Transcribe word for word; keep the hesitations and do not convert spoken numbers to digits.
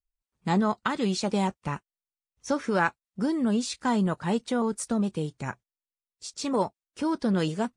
名のある医者であった。祖父は軍の医師会の会長を務めていた。父も京都の医学